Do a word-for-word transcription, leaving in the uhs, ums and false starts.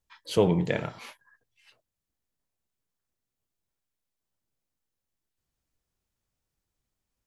勝負みたいな。